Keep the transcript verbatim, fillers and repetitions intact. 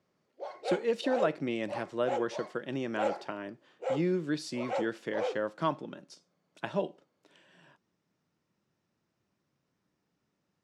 So, if you're like me and have led worship for any amount of time, you've received your fair share of compliments. I hope.